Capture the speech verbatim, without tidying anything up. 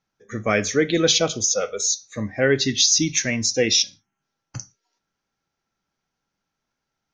It provides regular shuttle service from Heritage C-Train station.